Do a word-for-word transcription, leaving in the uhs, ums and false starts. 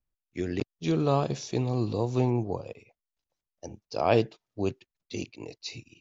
You lived your life in a loving way and died with dignity.